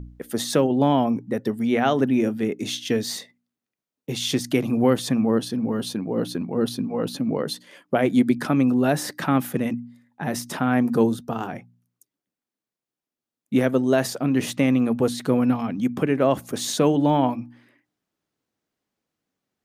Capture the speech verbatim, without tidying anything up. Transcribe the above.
for so long that the reality of it is just, it's just getting worse and worse and worse and worse and worse and worse and worse, right? You're becoming less confident as time goes by. You have a less understanding of what's going on. You put it off for so long